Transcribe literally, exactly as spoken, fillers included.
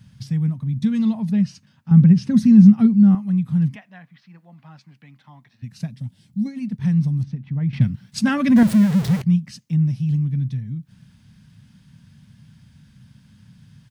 So we're not going to be doing a lot of this, um, but it's still seen as an opener when you kind of get there if you see that one person is being targeted, et cetera. Really depends on the situation. So now we're going to go through the actual techniques in the healing we're going to do.